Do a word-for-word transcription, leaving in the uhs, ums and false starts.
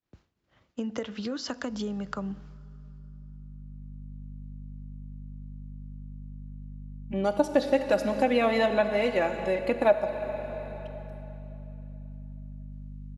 интервью с академиком. Notas perfectas, nunca había oído hablar de ella. ¿De qué trata?